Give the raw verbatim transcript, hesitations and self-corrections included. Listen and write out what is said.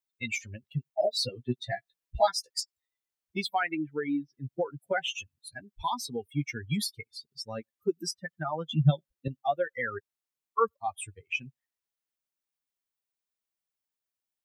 instrument can also detect plastics. These findings raise important questions and possible future use cases, like could this technology help in other areas of Earth observation?